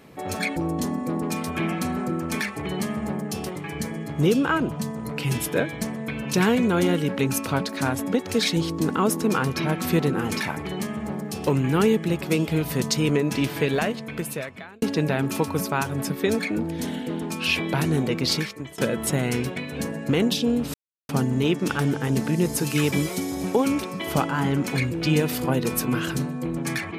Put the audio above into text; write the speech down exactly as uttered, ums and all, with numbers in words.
Nebenan, kennst du? Dein neuer Lieblingspodcast mit Geschichten aus dem Alltag für den Alltag. Um neue Blickwinkel für Themen, die vielleicht bisher gar nicht in deinem Fokus waren, zu finden, spannende Geschichten zu erzählen, Menschen von nebenan eine Bühne zu geben und vor allem um dir Freude zu machen.